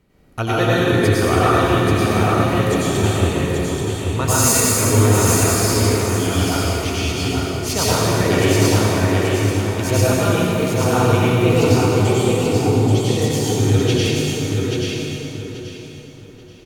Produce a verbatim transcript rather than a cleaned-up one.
A livello processuale, ma senza siamo esattamente esattamente